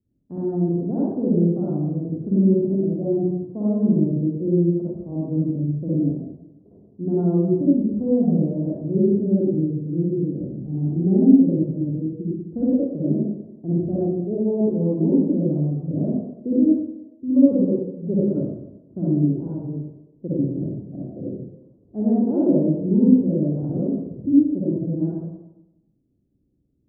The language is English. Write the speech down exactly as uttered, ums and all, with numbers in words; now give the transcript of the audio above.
And that's where we found that discrimination against foreigners is a problem in Finland. Now, we should be clear here that racism is racism. Uh, many Finnish who speak perfect Finnish and spend all or most of their lives here, they just look a bit different from the average Finnish, let's say. And then others move here as adults, speak Finnish with an accent.